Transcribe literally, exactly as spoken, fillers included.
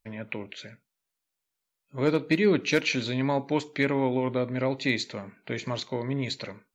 Турции. В этот период Черчилль занимал пост первого лорда Адмиралтейства, то есть морского министра.